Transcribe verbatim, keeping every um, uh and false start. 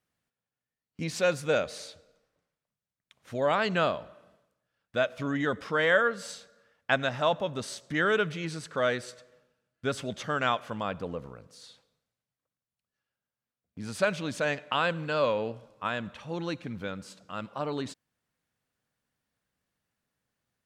He says this, "For I know that through your prayers and the help of the Spirit of Jesus Christ, this will turn out for my deliverance." He's essentially saying, I know, I am totally convinced, I'm utterly